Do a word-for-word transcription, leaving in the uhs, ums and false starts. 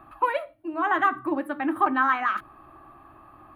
เฮ้ยมึงว่าระดับกูจะเป็นคนอะไรล่ะ